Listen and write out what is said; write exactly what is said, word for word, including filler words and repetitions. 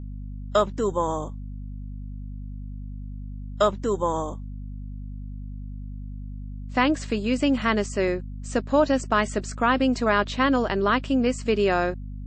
Obtuvo. Obtuvo. Thanks for using Hanasu. Support us by subscribing to our channel and liking this video.